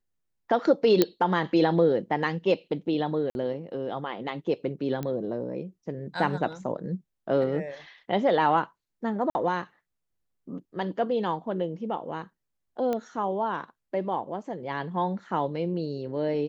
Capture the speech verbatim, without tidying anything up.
ก็คือปีประมาณปีละหมื่นแต่นางเก็บเป็นปีละหมื่นเลยเออเอาใหม่นางเก็บเป็นปีละหมื่นเลยฉันอ่าฮะจำสับสนเออเออแล้วเสร็จแล้วอ่ะนางก็บอกว่ามันก็มีน้องคนหนึ่งที่บอกว่าเออเขาอะไปบอกว่าสัญญาณห้องเขาไม่มีเว้ย